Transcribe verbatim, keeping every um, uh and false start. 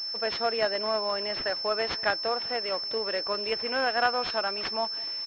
Soria de nuevo en este jueves catorce de octubre, con diecinueve grados ahora mismo